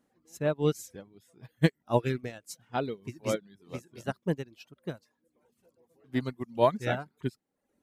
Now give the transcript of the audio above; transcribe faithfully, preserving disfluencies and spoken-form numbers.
Servus, Servus. Aurel Merz. Hallo, Wie, freut mich wie, sowas. wie, wie sagt man denn in Stuttgart? Wie man guten Morgen sagt? Ja. Grüß,